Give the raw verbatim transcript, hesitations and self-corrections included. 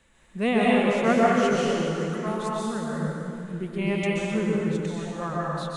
Then the Shrugger Sisters recrossed the room and began to remove his torn garments.